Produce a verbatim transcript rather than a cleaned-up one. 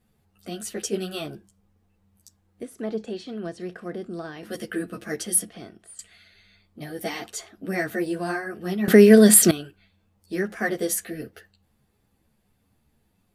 Thanks for tuning in. This meditation was recorded live with a group of participants. Know that wherever you are, whenever you're listening, you're part of this group.